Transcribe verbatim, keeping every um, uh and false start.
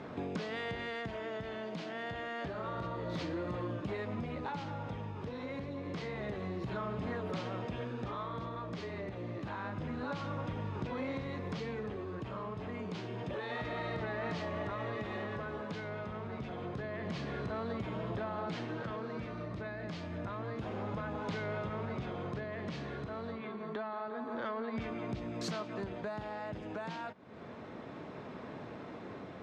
Man, don't you give me up, please don't give up on me. I belong with you, only you, baby. Only you, my girl, only you, baby. Only you, darling, only you, baby. Only you, my girl, only you, baby. Only you, darling, only you. Something bad is bad.